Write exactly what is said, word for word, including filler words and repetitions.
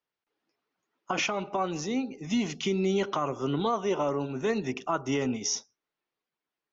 Acampanzi d ibki-nni iqerben maḍi ɣer umdan deg adyan-is.